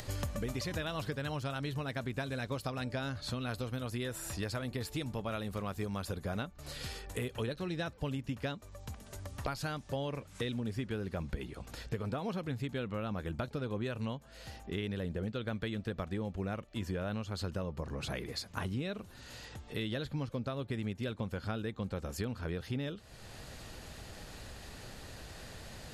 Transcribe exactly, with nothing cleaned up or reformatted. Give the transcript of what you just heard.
veintisiete grados que tenemos ahora mismo en la capital de la Costa Blanca, son las dos menos diez, ya saben que es tiempo para la información más cercana. Eh, hoy la actualidad política pasa por el municipio del Campello. Te contábamos al principio del programa que el pacto de gobierno en el Ayuntamiento del Campello entre Partido Popular y Ciudadanos ha saltado por los aires. Ayer eh, ya les hemos contado que dimitía el concejal de contratación, Javier Ginel,